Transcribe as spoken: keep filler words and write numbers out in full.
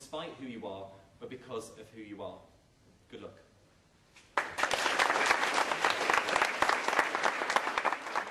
despite who you are, but because of who you are. Good luck.